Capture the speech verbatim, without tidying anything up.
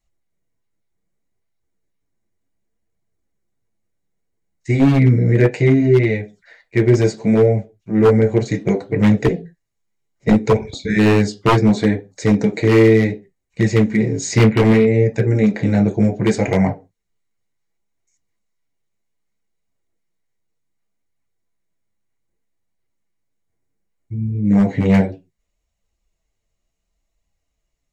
Sí, mira que, que pues es como lo mejorcito actualmente. Entonces, pues no sé, siento que, que siempre, siempre me terminé inclinando como por esa rama. No, genial.